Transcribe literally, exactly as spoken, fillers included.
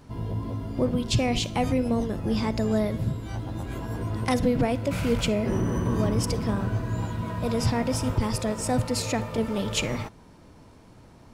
Would we cherish every moment we had to live? As we write the future and what is to come, it is hard to see past our self-destructive nature.